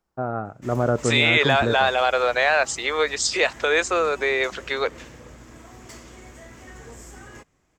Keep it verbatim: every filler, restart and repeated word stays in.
la, la Sí, maratoneada la, la, completa. la maratoneada, sí, pues yo sí, hasta de eso, de, porque